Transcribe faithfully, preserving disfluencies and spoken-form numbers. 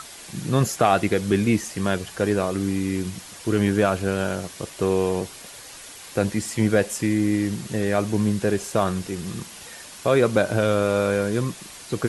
non statica, è bellissima, eh, per carità, lui pure mi piace, ha fatto tantissimi pezzi e album interessanti. Poi vabbè, eh, io so